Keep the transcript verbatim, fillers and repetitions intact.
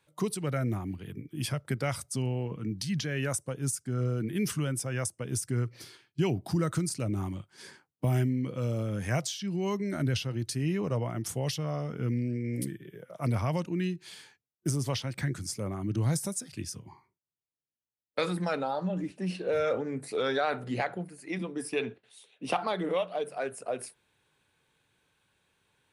kurz über deinen Namen reden. Ich habe gedacht, so ein D J Jasper Iske, ein Influencer Jasper Iske, jo, cooler Künstlername. Beim äh, Herzchirurgen an der Charité oder bei einem Forscher ähm, an der Harvard-Uni ist es wahrscheinlich kein Künstlername. Du heißt tatsächlich so. Das ist mein Name, richtig. Äh, und äh, ja, die Herkunft ist eh so ein bisschen... Ich habe mal gehört, als, als, als